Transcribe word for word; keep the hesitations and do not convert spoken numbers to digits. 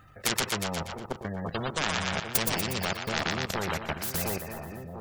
やってることも、もともとはね、全然意味があって、いい行為だったんですね。